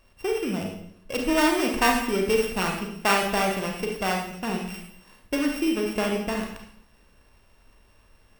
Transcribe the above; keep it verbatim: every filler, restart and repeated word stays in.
Certainly. It will only cost you a discount of five thousand or six thousand francs. The receiver started back.